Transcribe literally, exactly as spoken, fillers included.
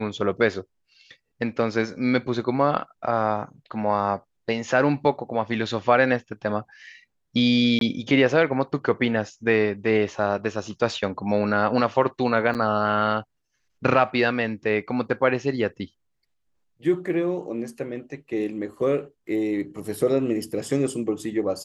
un solo peso. Entonces me puse como a, a- como a pensar un poco, como a filosofar en este tema y, y quería saber cómo tú qué opinas de, de esa, de esa situación, como una, una fortuna ganada rápidamente, ¿cómo te parecería a ti? Yo creo honestamente que el mejor eh, profesor de administración es un bolsillo vacío.